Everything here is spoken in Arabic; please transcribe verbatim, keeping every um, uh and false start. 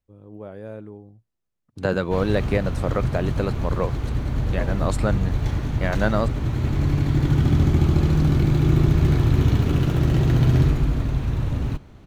وعياله. ده ده بقول لك ايه، انا اتفرجت عليه ثلاث مرات. يعني انا اصلا، يعني انا أصلا